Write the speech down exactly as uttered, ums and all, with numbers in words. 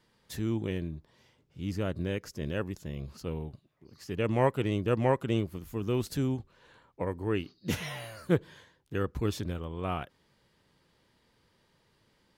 too, and he's got Next and everything. So, like I said, their marketing, their marketing for, for those two are great. They're pushing that a lot.